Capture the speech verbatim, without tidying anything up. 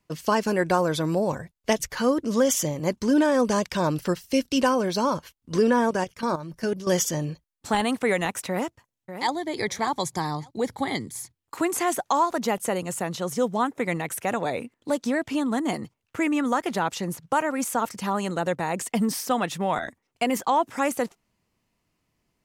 of five hundred dollars or more. That's code LISTEN at Blue Nile dot com for fifty dollars off. Blue Nile dot com, code LISTEN. Planning for your next trip? Elevate your travel style with Quince. Quince has all the jet-setting essentials you'll want for your next getaway, like European linen, premium luggage options, buttery soft Italian leather bags, and so much more. And is all priced at